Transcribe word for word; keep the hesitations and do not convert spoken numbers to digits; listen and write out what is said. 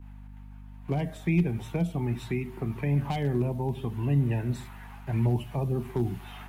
Flaxseed and sesame seed contain higher levels of lignans than most other foods.